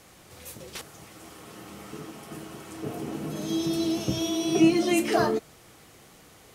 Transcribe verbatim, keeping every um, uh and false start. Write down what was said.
Easy come.